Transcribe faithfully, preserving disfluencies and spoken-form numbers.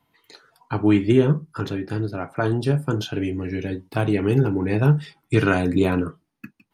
Avui dia, els habitants de la Franja fan servir majoritàriament la moneda israeliana.